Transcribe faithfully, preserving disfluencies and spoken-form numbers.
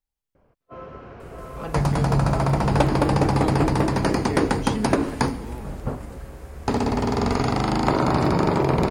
아니 그래서